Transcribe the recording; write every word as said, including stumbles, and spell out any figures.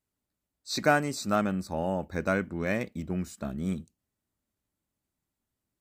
시간이 지나면서 배달부의 이동수단이